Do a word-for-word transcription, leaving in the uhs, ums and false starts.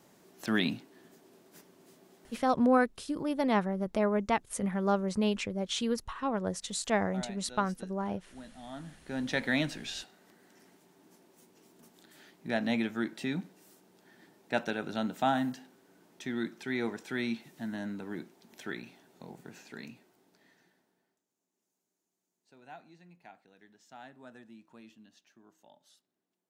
three. He felt more acutely than ever that there were depths in her lover's nature that she was powerless to stir All into right, responsive life. Went on. Go ahead and check your answers. You got negative root two. Got that it was undefined. two root three over three, and then the root three over three. So without using a calculator, decide whether the equation is true or false.